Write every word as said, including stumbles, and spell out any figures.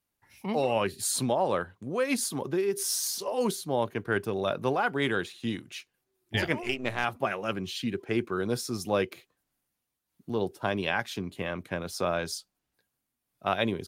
Oh, smaller, way small. It's so small compared to the lab. The Lab Radar is huge. It's yeah. like an eight and a half by eleven sheet of paper, and this is like little tiny action cam kind of size. Uh, anyways,